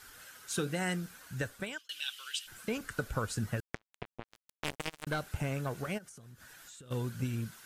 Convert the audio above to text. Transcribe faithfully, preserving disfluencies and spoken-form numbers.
So then the family members think the person has ended up paying a ransom, so the